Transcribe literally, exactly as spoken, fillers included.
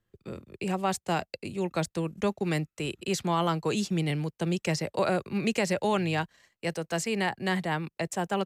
ihan vasta julkaistu dokumentti Ismo Alanko Ihminen, mutta mikä se, mikä se on. Ja, ja tota, siinä nähdään, että sä oot